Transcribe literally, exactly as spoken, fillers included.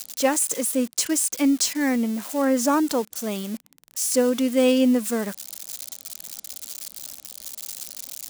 Just as they twist and turn in the horizontal plane, so do they in the vertical.